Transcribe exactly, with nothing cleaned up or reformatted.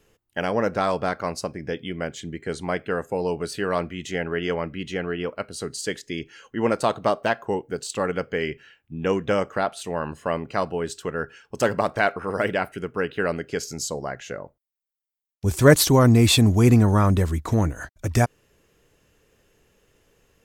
And I want to dial back on something that you mentioned because Mike Garafolo was here on B G N Radio, on B G N Radio episode sixty. We want to talk about that quote that started up a no-duh crap storm from Cowboys Twitter. We'll talk about that right after the break here on the Kist and Solak Show. With threats to our nation waiting around every corner, adapt.